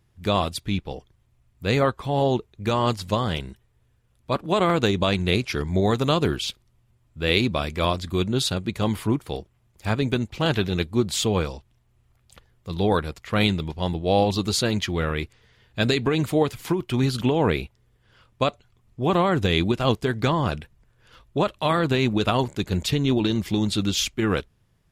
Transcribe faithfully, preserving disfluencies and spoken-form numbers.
God's people. They are called God's vine. But what are they by nature more than others? They, by God's goodness, have become fruitful, having been planted in a good soil. The Lord hath trained them upon the walls of the sanctuary, and they bring forth fruit to his glory. But what are they without their God? What are they without the continual influence of the Spirit?